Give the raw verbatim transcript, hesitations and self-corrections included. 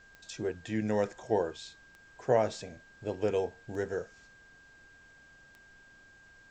to a due north course, crossing the Little River.